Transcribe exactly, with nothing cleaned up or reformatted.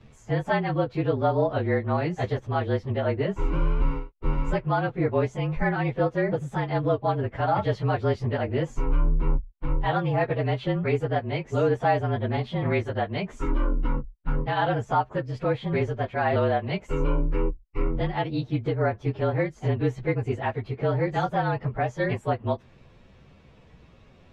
And assign envelope two to level of your noise. Adjust the modulation a bit like this. Select mono for your voicing. Turn on your filter. Let's assign envelope one to the cutoff. Adjust your modulation a bit like this. Add on the hyper dimension. Raise up that mix. Lower the size on the dimension. And raise up that mix. Now add on a soft clip distortion. Raise up that drive. Lower that mix. Then add an E Q dip around two kilohertz. And then boost the frequencies after two kilohertz. Now let's add on a compressor and select multiple.